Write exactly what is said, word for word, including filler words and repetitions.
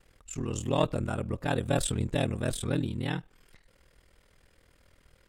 sullo slot, andare a bloccare verso l'interno, verso la linea,